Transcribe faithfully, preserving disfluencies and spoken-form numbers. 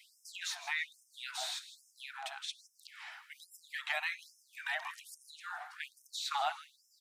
Is the name? Yes, it is. Beginning, in the name of the Father, and the Son,